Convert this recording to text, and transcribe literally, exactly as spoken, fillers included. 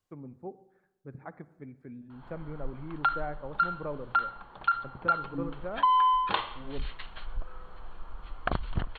من فوق بتتحكم في في الشامبيون او الهيرو بتاعك او اسمهم براولرز. انت بتلعب البراولر بتاعك و